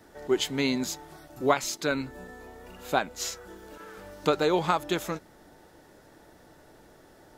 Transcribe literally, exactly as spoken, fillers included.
which means western fence. But they all have different